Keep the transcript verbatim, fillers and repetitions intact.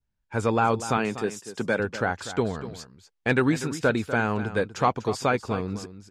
has allowed scientists to better track storms, and a recent study found that tropical cyclones